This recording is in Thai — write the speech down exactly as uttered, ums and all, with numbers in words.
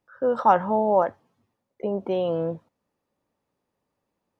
คือขอโทษ จริง ๆ